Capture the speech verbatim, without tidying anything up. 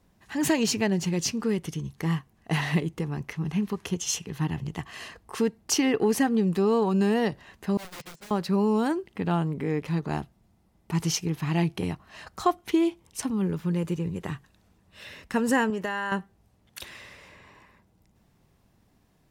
항상 이 시간은 제가 친구해드리니까 이때만큼은 행복해지시길 바랍니다. 구칠오삼 님도 오늘 병원에서 좋은 그런 그 결과 받으시길 바랄게요. 커피 선물로 보내드립니다. 감사합니다.